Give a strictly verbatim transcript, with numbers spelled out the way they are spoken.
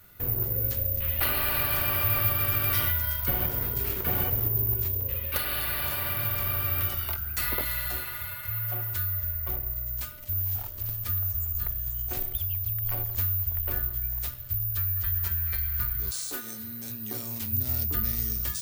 See him in your nightmares.